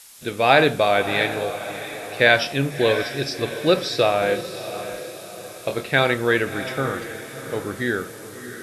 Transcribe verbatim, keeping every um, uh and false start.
divided by the annual cash inflows. It's the flip side of accounting rate of return over here.